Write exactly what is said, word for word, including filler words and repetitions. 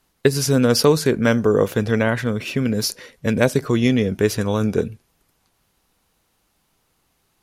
It is an associate member of International Humanist and Ethical Union based in London.